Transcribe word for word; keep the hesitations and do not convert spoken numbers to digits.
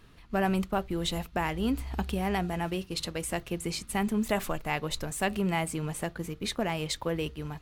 valamint Pap József Bálint, aki ellenben a Békéscsabai Szakképzési Centrum Trefort Ágoston Szakgimnáziuma, szakközépiskolája és kollégiuma